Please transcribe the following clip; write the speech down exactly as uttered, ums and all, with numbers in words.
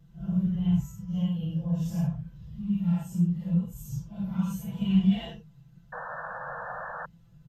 over the next decade or so. We've got some goats across the canyon.